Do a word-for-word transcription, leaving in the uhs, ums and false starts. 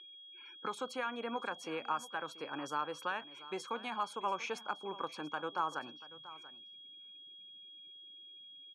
Pro sociální demokracii a Starosty a nezávislé by shodně hlasovalo šest celá pět procenta dotázaných.